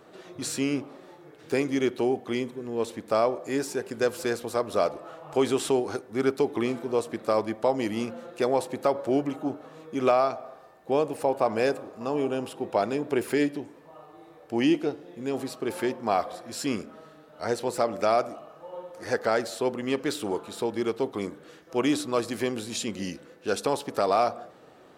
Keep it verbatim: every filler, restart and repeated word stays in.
E sim, tem diretor clínico no hospital, esse é que deve ser responsabilizado, pois eu sou diretor clínico do Hospital de Palmirim, que é um hospital público, e lá, quando faltar médico, não iremos culpar nem o prefeito, Puíca, e nem o vice-prefeito, Marcos. E sim, a responsabilidade recai sobre minha pessoa, que sou o diretor clínico. Por isso, nós devemos distinguir gestão hospitalar